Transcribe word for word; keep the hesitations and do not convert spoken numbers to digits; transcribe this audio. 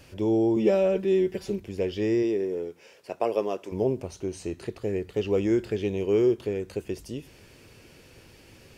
Il y a des personnes plus âgées, et, euh, ça parle vraiment à tout le monde parce que c'est très très très joyeux, très généreux, très très festif.